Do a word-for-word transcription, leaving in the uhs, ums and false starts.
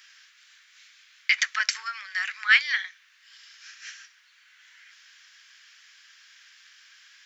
Это, по-твоему, нормально?